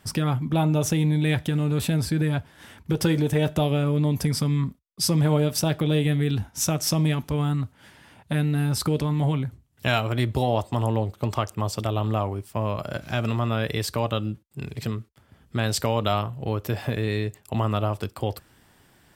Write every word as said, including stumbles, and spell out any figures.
ska blanda sig in i leken, och då känns ju det betydligt hetare och någonting som, som H I F säkerligen vill satsa mer på än, än Skodran Moholy. Ja, för det är bra att man har långt kontrakt med Asad Al-Amlawi, för även om han är skadad liksom, med en skada och ett, om han hade haft ett kort